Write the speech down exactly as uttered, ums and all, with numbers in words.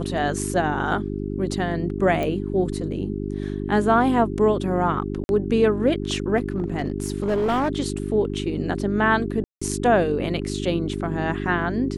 as sir," returned Bray haughtily, "as I have brought her up, would be a rich recompense for the largest fortune that a man could bestow in exchange for her hand.